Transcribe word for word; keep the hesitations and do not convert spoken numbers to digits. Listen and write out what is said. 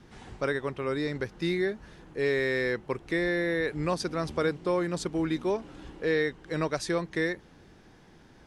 para que Contraloría investigue eh, por qué no se transparentó y no se publicó eh, en ocasión que